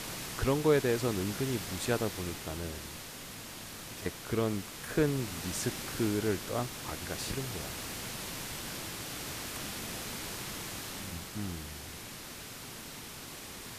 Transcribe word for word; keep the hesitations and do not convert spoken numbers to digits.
그런 거에 대해서는 은근히 무시하다 보니까는 그런 큰 리스크를 떠안고 가기가 싫은 거야. 음.